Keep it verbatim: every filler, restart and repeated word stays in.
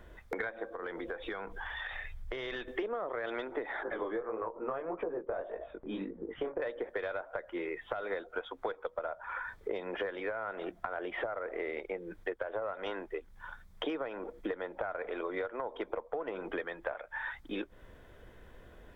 Gracias por la invitación. El tema realmente del gobierno no, no hay muchos detalles y siempre hay que esperar hasta que salga el presupuesto para en realidad analizar eh, en, detalladamente qué va a implementar el gobierno o qué propone implementar. Y